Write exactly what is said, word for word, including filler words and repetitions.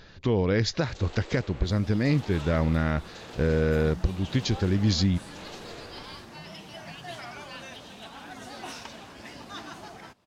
È stato attaccato pesantemente da una eh, produttrice televisiva